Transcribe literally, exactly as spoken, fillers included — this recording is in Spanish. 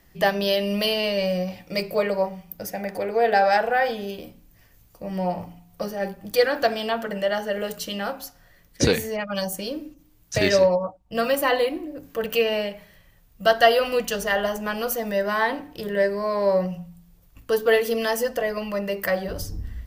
También me, me cuelgo, o sea, me cuelgo de la barra y como, o sea, quiero también aprender a hacer los chin-ups, creo Sí, que sí se llaman así, sí, sí. pero no me salen porque batallo mucho, o sea, las manos se me van y luego, pues por el gimnasio traigo un buen de callos